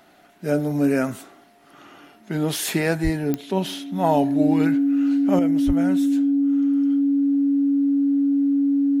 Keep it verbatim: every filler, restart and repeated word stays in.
Det er nummer en. Begynn å se de rundt oss, naboer, ja, hvem som helst.